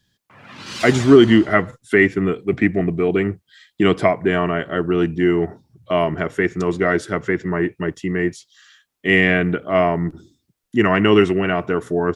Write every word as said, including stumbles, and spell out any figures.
I just really do have faith in the, the people in the building, you know, top down. I, I really do um, have faith in those guys, have faith in my, my teammates. And, um, you know, I know there's a win out there for us.